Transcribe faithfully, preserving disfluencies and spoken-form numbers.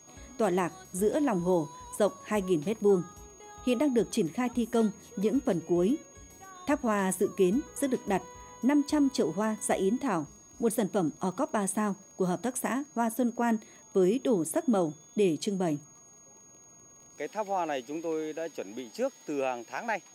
Tọa lạc giữa lòng hồ, rộng hai nghìn mét vuông. Hiện đang được triển khai thi công những phần cuối. Tháp hoa dự kiến sẽ được đặt năm trăm chậu hoa dạ yến thảo, một sản phẩm o cốp ba sao của Hợp tác xã Hoa Xuân Quan với đủ sắc màu để trưng bày. Cái tháp hoa này chúng tôi đã chuẩn bị trước từ hàng tháng nay.